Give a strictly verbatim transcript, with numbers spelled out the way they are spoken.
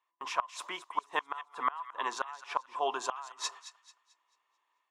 and shall speak with him mouth to mouth, and his eyes shall behold his eyes.